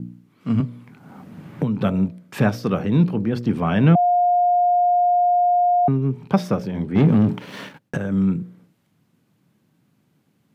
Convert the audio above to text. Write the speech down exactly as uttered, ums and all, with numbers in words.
Mhm. Und dann fährst du dahin, probierst die Weine, passt das irgendwie. Und ähm,